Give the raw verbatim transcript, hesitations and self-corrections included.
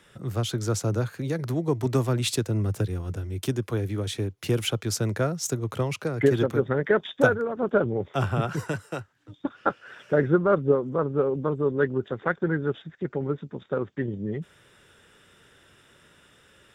waszych zasadach. Jak długo budowaliście ten materiał, Adamie? Kiedy pojawiła się pierwsza piosenka z tego krążka? A pierwsza kiedy piosenka? Cztery tak. lata temu. Aha. Także bardzo, bardzo, bardzo odległy czas. Faktem jest, że wszystkie pomysły powstały w pięć dni.